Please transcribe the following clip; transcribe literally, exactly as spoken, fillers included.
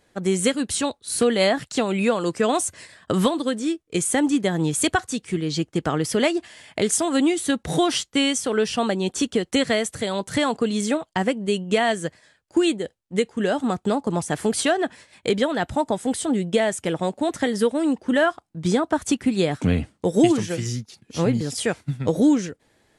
des éruptions solaires qui ont eu lieu en l'occurrence vendredi et samedi dernier. Ces particules éjectées par le soleil, elles sont venues se projeter sur le champ magnétique terrestre et entrer en collision avec des gaz. Quid des couleurs maintenant, comment ça fonctionne ? Eh bien, on apprend qu'en fonction du gaz qu'elles rencontrent, elles auront une couleur bien particulière. Oui. Rouge. Physique, oui, bien sûr. Rouge